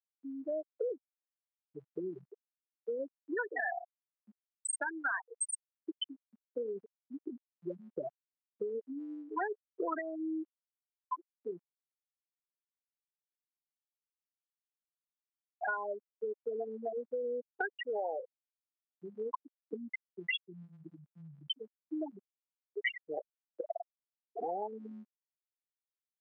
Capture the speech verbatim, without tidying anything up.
Yoga. Sunrise. Yoga. Wakeboarding. Uh, feeling very virtual. Um,